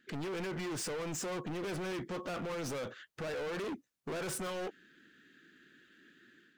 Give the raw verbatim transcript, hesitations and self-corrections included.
Can you interview so-and-so? Can you guys maybe put that more as a priority? Let us know